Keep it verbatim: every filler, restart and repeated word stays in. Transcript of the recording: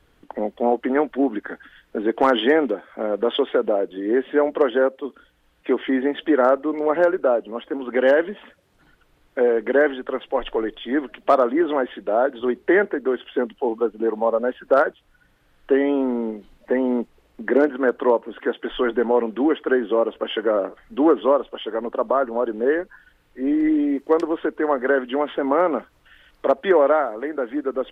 com, com a opinião pública, quer dizer, com a agenda uh, da sociedade. Esse é um projeto que eu fiz inspirado numa realidade. Nós temos greves, é, greves de transporte coletivo, que paralisam as cidades. oitenta e dois por cento do povo brasileiro mora nas cidades. Tem, tem grandes metrópoles que as pessoas demoram duas, três horas para chegar, duas horas para chegar no trabalho, uma hora e meia. E quando você tem uma greve de uma semana, para piorar, além da vida das